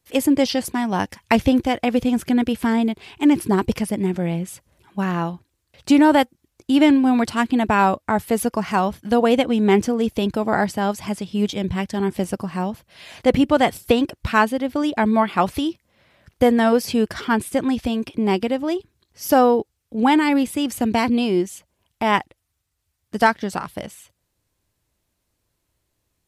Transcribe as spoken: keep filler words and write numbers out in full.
Isn't this just my luck? I think that everything's going to be fine, and, and it's not because it never is. Wow. Do you know that even when we're talking about our physical health, the way that we mentally think over ourselves has a huge impact on our physical health? The people that think positively are more healthy than those who constantly think negatively. So when I receive some bad news at the doctor's office,